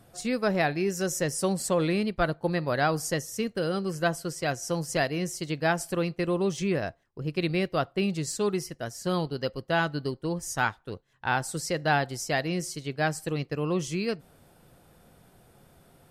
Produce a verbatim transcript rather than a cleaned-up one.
Silva realiza sessão solene para comemorar os sessenta anos da Associação Cearense de Gastroenterologia. O requerimento atende solicitação do deputado doutor Sarto. A Sociedade Cearense de Gastroenterologia